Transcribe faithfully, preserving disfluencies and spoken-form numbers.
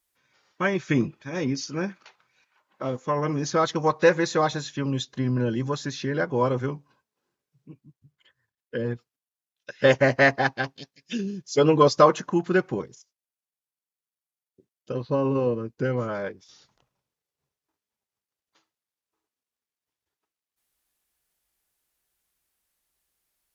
Mas enfim, é isso, né? Ah, falando nisso, eu acho que eu vou até ver se eu acho esse filme no streaming ali. Vou assistir ele agora, viu? É. Se eu não gostar, eu te culpo depois. Então falou, até mais.